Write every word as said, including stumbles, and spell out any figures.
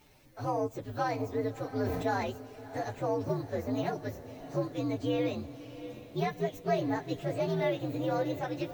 hall to provide us with a couple of guys that are called humpers, and they help us hump in the gear in. You have to explain that because any Americans in the audience have a different